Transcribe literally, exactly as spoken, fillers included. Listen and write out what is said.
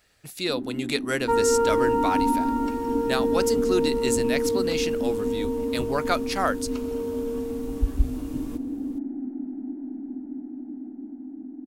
Feel when you get rid of this stubborn body fat. Now, what's included is an explanation overview and workout charts